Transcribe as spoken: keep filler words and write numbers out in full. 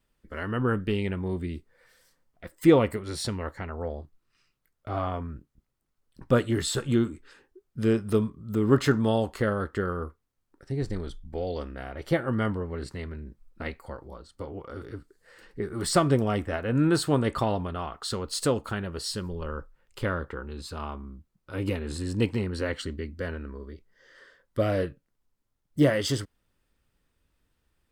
But I remember him being in a movie. I feel like it was a similar kind of role. Um, but you're so you, the the the Richard Mall character. I think his name was Bull in that. I can't remember what his name in Night Court was, but it, it was something like that. And in this one, they call him Monarch, so it's still kind of a similar character. And his um again, his his nickname is actually Big Ben in the movie. But yeah, it's just